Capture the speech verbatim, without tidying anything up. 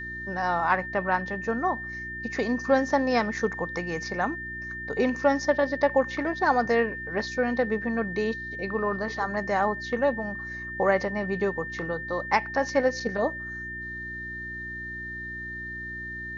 আরেকটা ব্রাঞ্চের জন্য কিছু ইনফ্লুয়েন্সার নিয়ে আমি শুট করতে গিয়েছিলাম। তো ইনফ্লুয়েন্সারটা যেটা করছিল যে আমাদের রেস্টুরেন্টে বিভিন্ন ডিশ এগুলো ওদের সামনে দেওয়া হচ্ছিল এবং ওরা এটা নিয়ে ভিডিও করছিল। তো একটা ছেলে ছিল